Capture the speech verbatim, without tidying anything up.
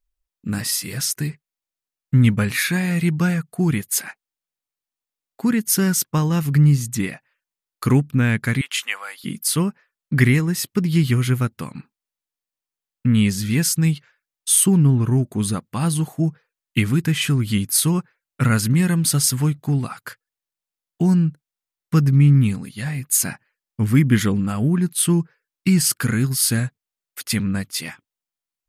насесты, небольшая рябая курица. Курица спала в гнезде, крупное коричневое яйцо грелось под ее животом. Неизвестный сунул руку за пазуху и вытащил яйцо размером со свой кулак. Он подменил яйца, выбежал на улицу и скрылся в темноте.